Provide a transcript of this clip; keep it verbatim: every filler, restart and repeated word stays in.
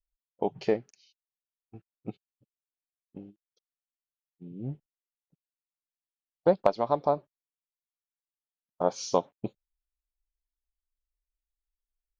오케이. 음, 음. 그래, 마지막 한 판. 알았어.